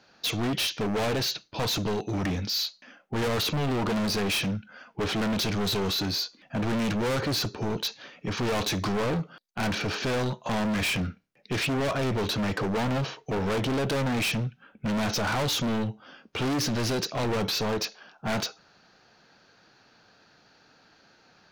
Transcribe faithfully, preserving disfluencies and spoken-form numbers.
to reach the widest possible audience. We are a small organization with limited resources, and we need worker support if we are to grow and fulfill our mission. If you are able to make a one-off or regular donation, no matter how small, please visit our website at